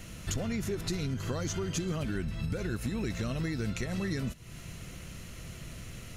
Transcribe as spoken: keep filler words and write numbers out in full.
twenty fifteen Chrysler two hundred. Better fuel economy than Camry and